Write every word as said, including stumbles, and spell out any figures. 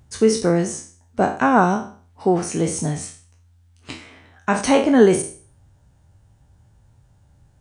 whisperers, but are horse listeners. I've taken a list